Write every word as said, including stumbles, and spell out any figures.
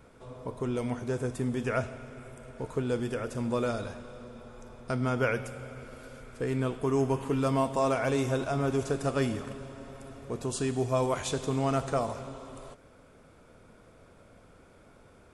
وكل محدثة بدعة وكل بدعة ضلالة. أما بعد، فإن القلوب كلما طال عليها الأمد تتغير وتصيبها وحشة ونكارة،